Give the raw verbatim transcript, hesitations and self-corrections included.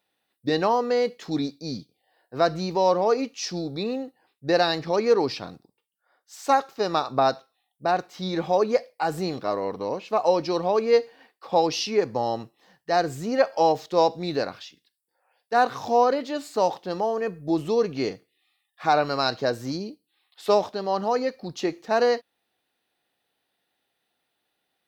به نام توریی و دیوارهای چوبین به رنگهای روشن بود. سقف معبد بر تیرهای عظیم قرار داشت و آجرهای کاشی بام در زیر آفتاب می درخشید. در خارج ساختمان بزرگ حرم مرکزی ساختمان‌های کوچکتر